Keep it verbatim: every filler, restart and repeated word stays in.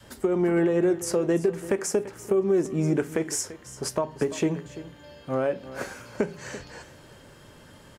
Firmware related, so they did fix it. Firmware is easy to fix, so stop bitching, alright?